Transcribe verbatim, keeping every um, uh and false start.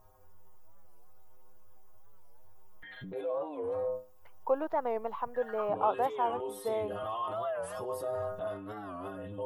كله تمام الحمد لله. اقدر اساعدك ازاي؟